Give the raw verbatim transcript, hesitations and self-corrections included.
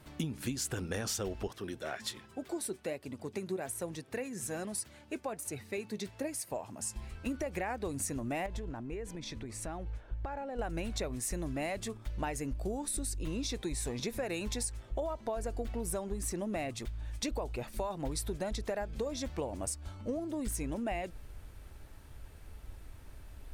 Invista nessa oportunidade. O curso técnico tem duração de três anos e pode ser feito de três formas. Integrado ao ensino médio, na mesma instituição, paralelamente ao ensino médio, mas em cursos e instituições diferentes ou após a conclusão do ensino médio. De qualquer forma, o estudante terá dois diplomas, um do ensino médio